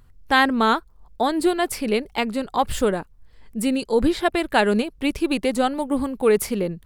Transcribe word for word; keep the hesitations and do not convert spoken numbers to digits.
তাঁর মা অঞ্জনা ছিলেন একজন অপ্সরা, যিনি অভিশাপের কারণে পৃথিবীতে জন্মগ্রহণ করেছিলেন।